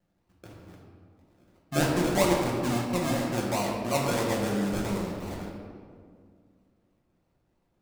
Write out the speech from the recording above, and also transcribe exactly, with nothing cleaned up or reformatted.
Metropolitan